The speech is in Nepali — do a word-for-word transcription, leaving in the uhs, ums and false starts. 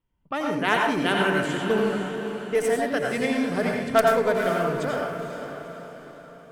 तपाईं राति राम्ररी सुत्नुहुन्छ, त्यसैले त दिनैभरि छर्को गरिरहनुहुन्छ।